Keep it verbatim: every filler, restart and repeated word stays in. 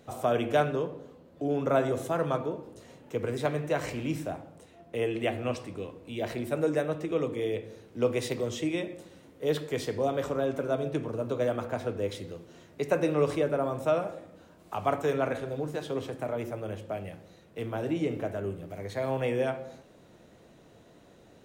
fabricando un radiofármaco que precisamente agiliza el diagnóstico, y agilizando el diagnóstico lo que, lo que se consigue es que se pueda mejorar el tratamiento y por tanto que haya más casos de éxito. Esta tecnología tan avanzada, aparte de la región de Murcia, solo se está realizando en España, en Madrid y en Cataluña, para que se hagan una idea.